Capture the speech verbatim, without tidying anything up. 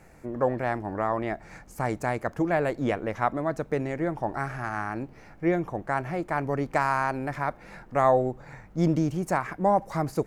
โรงแรมของเราเนี่ยใส่ใจกับทุกรายละเอียดเลยครับไม่ว่าจะเป็นในเรื่องของอาหารเรื่องของการให้การบริการนะครับเรายินดีที่จะมอบความสุข